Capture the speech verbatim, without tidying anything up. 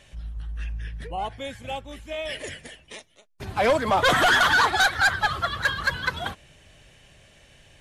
वापस रख उसे।哎呦我的妈！